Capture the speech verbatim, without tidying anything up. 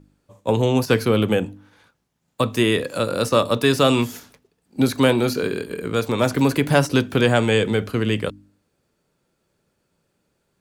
om homoseksuelle mænd. Og det, altså, og det er sådan, nu skal man, nu, hvad skal man, man skal måske passe lidt på det her med, med privilegier.